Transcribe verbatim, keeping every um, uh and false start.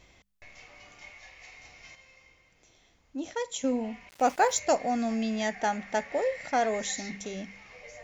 не хочу пока что он у меня там такой хорошенький